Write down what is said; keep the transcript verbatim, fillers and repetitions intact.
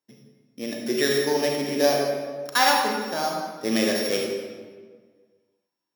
You know, did your school make you do that? I don't think so. They made us take